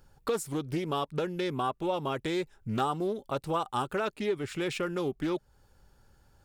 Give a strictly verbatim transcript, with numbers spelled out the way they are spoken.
ચોક્કસ વૃદ્ધિ માપદંડને માપવા માટે નામું અથવા આંકડાકીય વિશ્લેષણનો ઉપયોગ